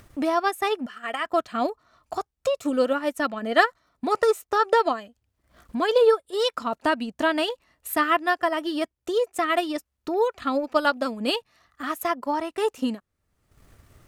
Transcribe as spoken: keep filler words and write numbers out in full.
व्यावसायिक भाडाको ठाउँ कति ठुलो रहेछ भनेर म त स्तब्ध भएँ। मैले यो एक हप्ताभित्र नै सार्नका लागि यति चाँडै यस्तो ठाउँ उपलब्ध हुने आशा गरेकै थिइनँ!